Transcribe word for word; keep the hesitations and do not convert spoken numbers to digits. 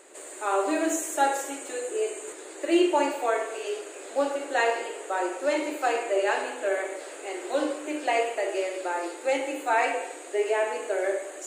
Uh, we will substitute it three point four feet, multiply it by twenty-five diameter, and multiply it again by twenty-five diameter.